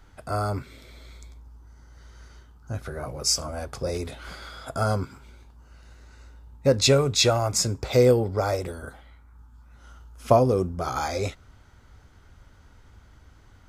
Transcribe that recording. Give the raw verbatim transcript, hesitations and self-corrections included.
Um, I forgot what song I played. Um, got Joe Johnson, Pale Rider, followed by